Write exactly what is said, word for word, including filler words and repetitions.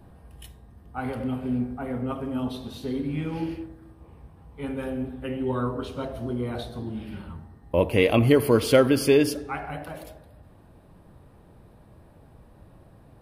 I have nothing, I have nothing else to say to you. And then, and you are respectfully asked to leave now. Okay, I'm here for services. I, I, I